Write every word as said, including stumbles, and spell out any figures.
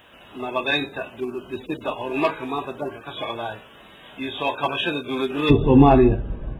nabadeynta dawlad dhisidda horumarka maanta dalka ka socdaay iyo soo kabashada dawladnimada Soomaaliya